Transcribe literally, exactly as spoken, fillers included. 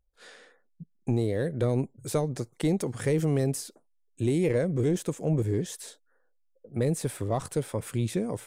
neer, dan zal dat kind op een gegeven moment leren, bewust of onbewust, mensen verwachten van Friese of